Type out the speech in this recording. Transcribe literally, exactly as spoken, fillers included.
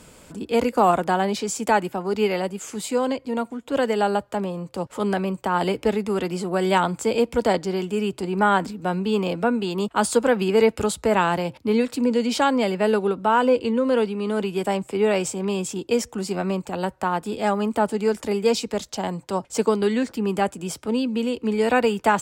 e ricorda la necessità di favorire la diffusione di una cultura dell'allattamento, fondamentale per ridurre disuguaglianze e proteggere il diritto di madri, bambine e bambini a sopravvivere e prosperare. Negli ultimi dodici anni a livello globale il numero di minori di età inferiore ai sei mesi esclusivamente allattati è aumentato di oltre il dieci per cento. Secondo gli ultimi dati disponibili, migliorare i tassi